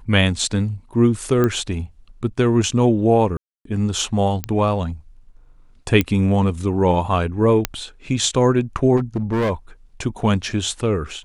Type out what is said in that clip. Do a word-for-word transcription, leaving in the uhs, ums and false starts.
Manston grew thirsty, but there was no water in the small dwelling. Taking one of the rawhide ropes, he started toward the brook to quench his thirst.